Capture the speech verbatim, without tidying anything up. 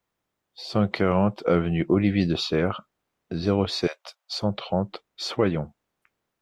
cent quarante avenue Olivier de Serres, zéro sept, cent trente Soyons